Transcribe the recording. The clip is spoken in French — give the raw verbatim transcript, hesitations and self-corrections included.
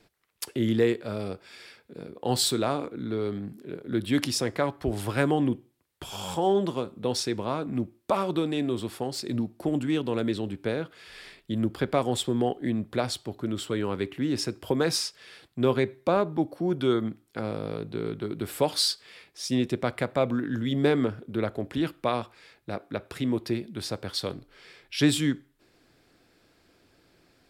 Et il est euh, en cela le, le Dieu qui s'incarne pour vraiment nous prendre dans ses bras, nous pardonner nos offenses et nous conduire dans la maison du Père. Il nous prépare en ce moment une place pour que nous soyons avec lui. Et cette promesse n'aurait pas beaucoup de, euh, de, de, de force s'il n'était pas capable lui-même de l'accomplir par la, la primauté de sa personne. Jésus